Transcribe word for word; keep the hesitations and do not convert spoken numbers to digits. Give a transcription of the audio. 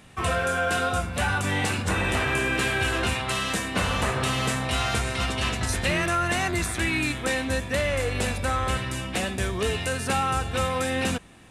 Stand on any street when the day is done and the workers are going